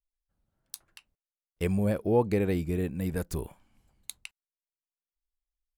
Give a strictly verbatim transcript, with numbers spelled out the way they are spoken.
ĩmwe wongerera igĩrĩ na ithatũ.